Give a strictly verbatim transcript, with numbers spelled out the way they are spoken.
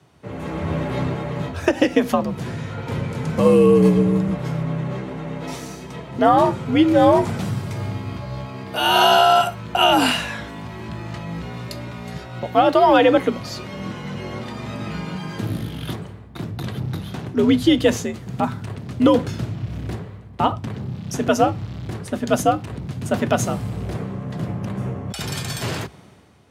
Pardon. Oh. Non? Oui, non? Ah, ah. Bon, en attendant, on va aller mettre le boss. Le wiki est cassé. Ah. Nope. Ah. C'est pas ça? Ça fait pas ça? Ça fait pas ça.